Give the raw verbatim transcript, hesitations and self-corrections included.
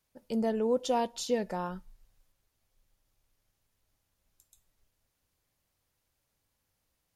In der Loggia Cirga.